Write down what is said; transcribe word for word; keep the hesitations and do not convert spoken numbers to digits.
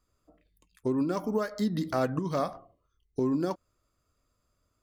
Olunaku lwa Idi Aduha olunaku